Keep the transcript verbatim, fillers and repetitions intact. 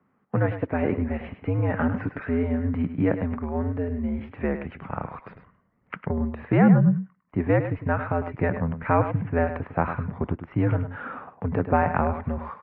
und euch dabei irgendwelche Dinge anzudrehen, die ihr im Grunde nicht wirklich braucht. Und Firmen, die wirklich nachhaltige und kaufenswerte Sachen produzieren und dabei auch noch